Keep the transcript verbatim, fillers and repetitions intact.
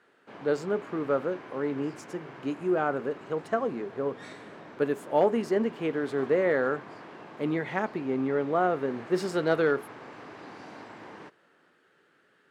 doesn't approve of it, or he needs to get you out of it, he'll tell you. He'll, but if all these indicators are there, and you're happy and you're in love, and this is another